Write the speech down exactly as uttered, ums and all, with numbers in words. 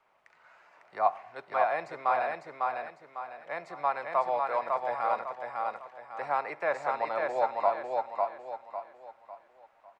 Ja nyt ja meidän ensimmäinen, ensimmäinen, ensimmäinen, ensimmäinen tavoite on, että tehdään, tehdään, tehdään itse semmoinen luokka, luokka, luokka.